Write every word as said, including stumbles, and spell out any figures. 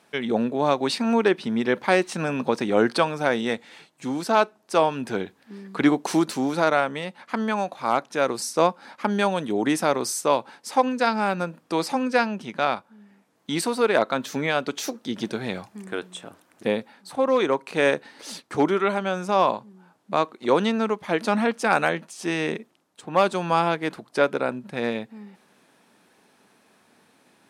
연구하고 식물의 비밀을 파헤치는 것의 열정 사이에 유사점들 음. 그리고 그 두 사람이 한 명은 과학자로서 한 명은 요리사로서 성장하는 또 성장기가 음. 이 소설의 약간 중요한 또 축이기도 해요. 음. 그렇죠. 네, 서로 이렇게 교류를 하면서 음. 막 연인으로 발전할지 안 할지 조마조마하게 독자들한테 음.